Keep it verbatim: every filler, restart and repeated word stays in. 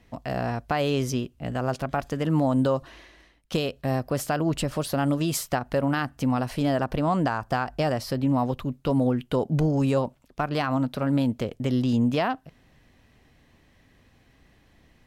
eh, paesi eh, dall'altra parte del mondo che eh, questa luce forse l'hanno vista per un attimo alla fine della prima ondata e adesso è di nuovo tutto molto buio. Parliamo naturalmente dell'India.